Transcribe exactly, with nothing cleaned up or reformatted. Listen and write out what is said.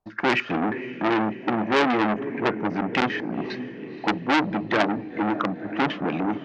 question when invariant representations could both be done in a computationally